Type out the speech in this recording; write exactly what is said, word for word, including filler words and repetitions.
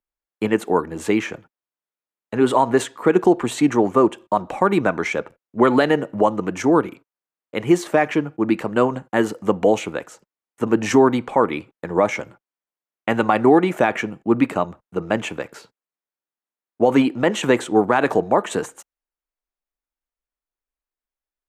in its organization. And it was on this critical procedural vote on party membership where Lenin won the majority, and his faction would become known as the Bolsheviks, the majority party in Russian, and the minority faction would become the Mensheviks. While the Mensheviks were radical Marxists,